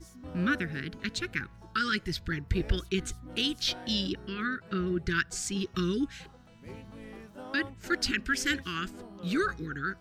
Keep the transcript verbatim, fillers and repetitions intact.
Motherhood at checkout. I like this bread, people. It's H E R O dot C O. But for ten percent off your order